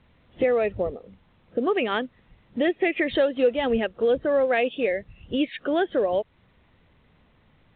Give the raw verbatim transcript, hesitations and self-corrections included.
steroid hormone. So moving on, this picture shows you again, we have glycerol right here. Each glycerol